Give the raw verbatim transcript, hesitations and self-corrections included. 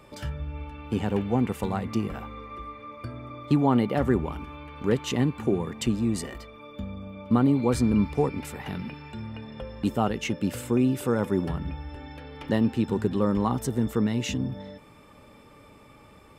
He had a wonderful idea. He wanted everyone, rich and poor, to use it. Money wasn't important for him. He thought it should be free for everyone. Then people could learn lots of information